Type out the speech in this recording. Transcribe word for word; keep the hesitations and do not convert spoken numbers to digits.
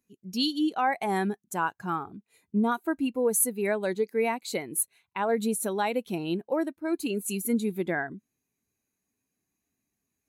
D E R M dot com. Not for people with severe allergic reactions, allergies to lidocaine, or the proteins used in Juvederm.